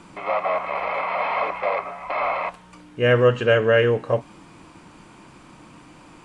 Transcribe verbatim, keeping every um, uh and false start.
Yeah, roger that, Ray, all copy.